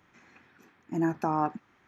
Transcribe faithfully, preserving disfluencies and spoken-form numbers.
And I thought,